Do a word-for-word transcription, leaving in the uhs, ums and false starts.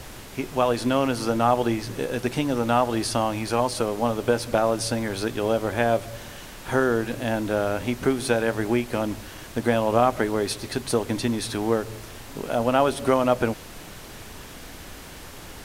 he, while he's known as the novelty, uh, the king of the novelty song, he's also one of the best ballad singers that you'll ever have heard, and uh, he proves that every week on the Grand Ole Opry, where he st still continues to work. Uh, when I was growing up in